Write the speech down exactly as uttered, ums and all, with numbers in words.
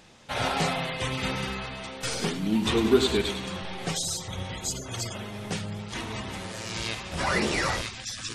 They need to risk it.